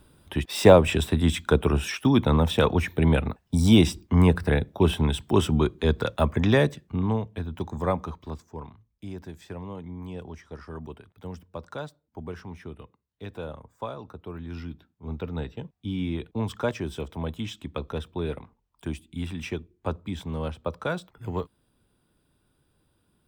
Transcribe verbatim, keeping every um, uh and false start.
То есть вся вообще статистика, которая существует, она вся очень примерна. Есть некоторые косвенные способы это определять, но это только в рамках платформ. И это все равно не очень хорошо работает. Потому что подкаст, по большому счету, это файл, который лежит в интернете, и он скачивается автоматически подкаст-плеером. То есть, если человек подписан на ваш подкаст,